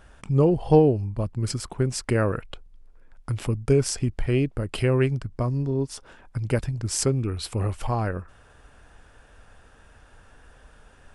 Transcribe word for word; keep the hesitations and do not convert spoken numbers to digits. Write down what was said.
No home but Missus Quinn's garret, and for this he paid by carrying the bundles and getting the cinders for her fire.